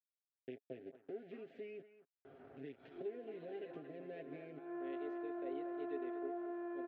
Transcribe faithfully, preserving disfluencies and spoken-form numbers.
They played with urgency. They clearly wanted to win that game. Un risque de faillite et de défaut.